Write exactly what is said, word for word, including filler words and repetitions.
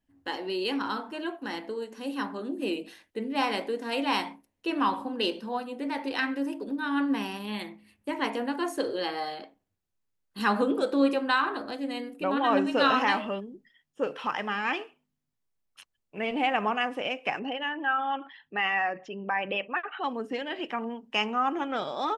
Tại vì á, họ cái lúc mà tôi thấy hào hứng thì tính ra là tôi thấy là cái màu không đẹp thôi, nhưng tính ra tôi ăn tôi thấy cũng ngon mà. Chắc là trong đó có sự là hào hứng của tôi trong đó nữa, cho nên cái Đúng món ăn nó rồi, mới sự ngon hào đấy. hứng, sự thoải mái, nên thế là món ăn sẽ cảm thấy nó ngon, mà trình bày đẹp mắt hơn một xíu nữa thì còn càng ngon hơn nữa.